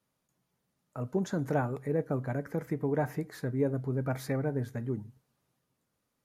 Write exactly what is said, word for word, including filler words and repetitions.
El punt central era que el caràcter tipogràfic s'havia de poder percebre des de lluny.